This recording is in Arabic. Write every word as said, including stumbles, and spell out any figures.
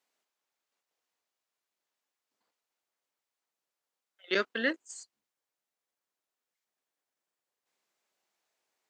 هليوبوليس.